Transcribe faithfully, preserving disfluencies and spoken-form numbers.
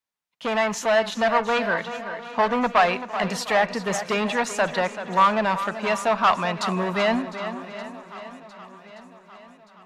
Canine Sledge never wavered, holding the bite, and distracted this dangerous subject long enough for P S O Houtman to move in,